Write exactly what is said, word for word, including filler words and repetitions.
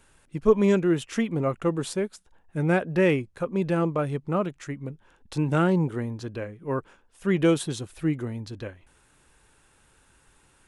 He put me under his treatment October sixth, and that day cut me down by hypnotic treatment to nine grains a day, or three doses of three grains a day.